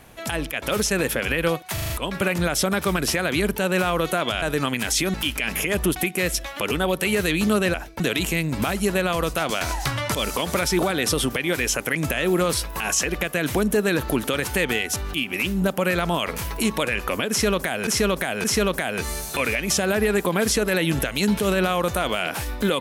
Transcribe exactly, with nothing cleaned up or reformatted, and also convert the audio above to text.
Al catorce de febrero, compra en la zona comercial abierta de la Orotava, la denominación, y canjea tus tickets por una botella de vino de, la, de origen Valle de la Orotava. Por compras iguales o superiores a treinta euros, acércate al Puente del Escultor Esteves y brinda por el amor y por el comercio local. Comercio local, comercio local. Organiza el área de comercio del Ayuntamiento de la Orotava. Lo